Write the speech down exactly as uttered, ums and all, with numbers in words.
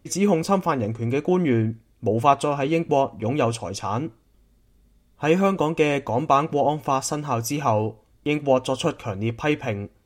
指控侵犯人權嘅官員無法再喺英國擁有財產。喺香港嘅港版國安法生效之後，英國作出強烈批評，